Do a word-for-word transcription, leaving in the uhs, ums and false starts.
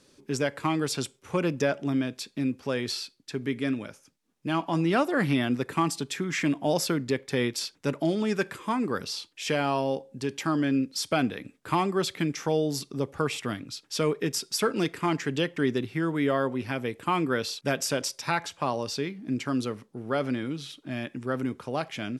is that Congress has put a debt limit in place to begin with. Now, on the other hand, the Constitution also dictates that only the Congress shall determine spending. Congress controls the purse strings. So it's certainly contradictory that here we are, we have a Congress that sets tax policy in terms of revenues and revenue collection,